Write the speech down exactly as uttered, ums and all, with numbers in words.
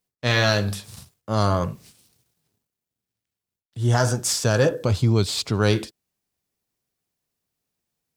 And um, he hasn't said it, but he was straight